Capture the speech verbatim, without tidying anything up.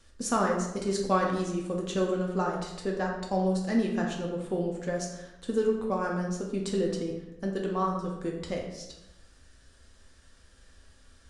Besides, it is quite easy for the children of light to adapt almost any fashionable form of dress to the requirements of utility and the demands of good taste.